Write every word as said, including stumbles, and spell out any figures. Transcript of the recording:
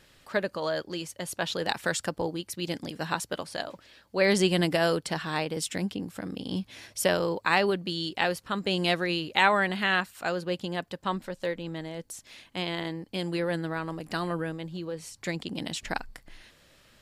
critical, at least, especially that first couple of weeks we didn't leave the hospital. So where is he going to go to hide his drinking from me? So I would be, I was pumping every hour and a half. I was waking up to pump for thirty minutes, and, and we were in the Ronald McDonald room, and he was drinking in his truck.